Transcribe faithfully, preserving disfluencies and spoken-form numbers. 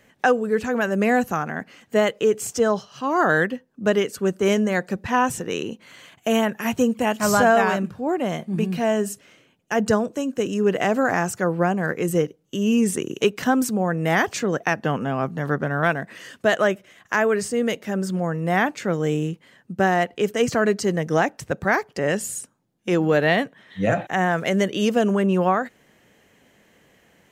oh, we were talking about the marathoner, that it's still hard, but it's within their capacity. And I think that's I so that. important mm-hmm. because I don't think that you would ever ask a runner, is it easy? It comes more naturally. I don't know. I've never been a runner, but like I would assume it comes more naturally. But if they started to neglect the practice, it wouldn't. Yeah. Um, and then even when you are